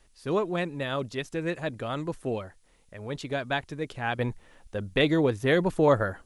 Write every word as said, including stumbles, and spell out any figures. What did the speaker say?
So it went now just as it had gone before, and when she got back to the cabin, the beggar was there before her.